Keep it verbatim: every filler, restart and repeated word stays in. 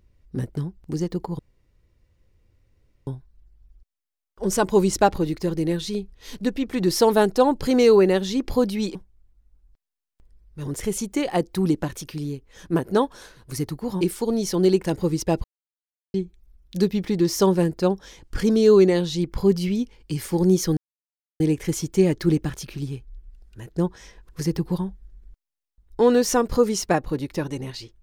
Maintenant, vous êtes au courant. On ne s'improvise pas producteur d'énergie. Depuis plus de cent vingt ans, Primeo Énergie produit... Mais on ne serait cité à tous les particuliers. Maintenant, vous êtes au courant et fournit son électricité. N'improvise pas. Depuis plus de cent vingt ans, Primeo Énergie produit et fournit son électricité à tous les particuliers. Maintenant, vous êtes au courant? On ne s'improvise pas producteur d'énergie.